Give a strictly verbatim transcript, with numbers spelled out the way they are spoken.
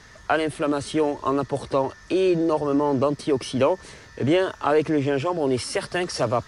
à l'inflammation en apportant énormément d'antioxydants, eh bien avec le gingembre on est certain que ça va